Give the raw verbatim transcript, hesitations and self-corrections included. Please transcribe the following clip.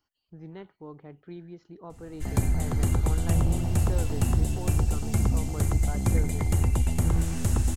The network had previously operated as an online-only service before becoming a multicast service.